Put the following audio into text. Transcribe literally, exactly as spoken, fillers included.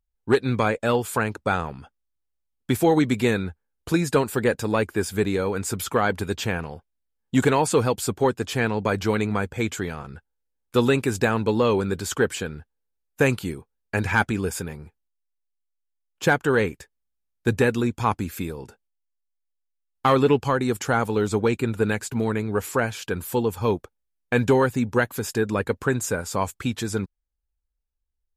written by L. Frank Baum. Before we begin, please don't forget to like this video and subscribe to the channel. You can also help support the channel by joining my Patreon. The link is down below in the description. Thank you, and happy listening. Chapter eight. The Deadly Poppy Field. Our little party of travelers awakened the next morning refreshed and full of hope, and Dorothy breakfasted like a princess off peaches and